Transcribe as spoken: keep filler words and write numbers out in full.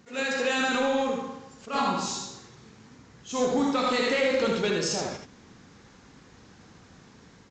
Luister in mijn oor, Frans. Zo goed dat jij tijd kunt winnen, zeg.